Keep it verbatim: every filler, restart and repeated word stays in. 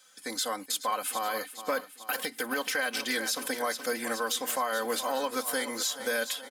things on Spotify. But I think the real tragedy in something like the Universal Fire was all of the things that